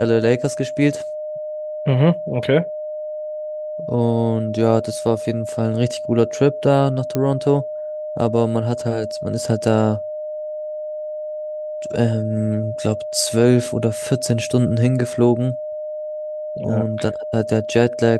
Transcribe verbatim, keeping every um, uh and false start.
L A Lakers gespielt. Mhm, okay. Und ja, das war auf jeden Fall ein richtig cooler Trip da nach Toronto. Aber man hat halt, man ist halt da, ähm, glaub, zwölf oder vierzehn Stunden hingeflogen. Ja. Und dann hat halt der Jetlag